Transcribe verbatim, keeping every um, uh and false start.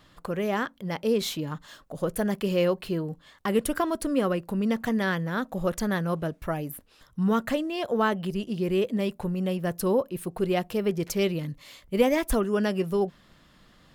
Korea na Asia kũhotana kĩheo kĩu, agĩtuĩka mũtumia wa ikũmi na kanana kũhotana Nobel Prize. Mwaka-inĩ wa ngiri igĩrĩ na ikũmi na ithatũ, ibuku rĩake Vegetarian rĩrĩa rĩataurirwo na Gĩthũngũ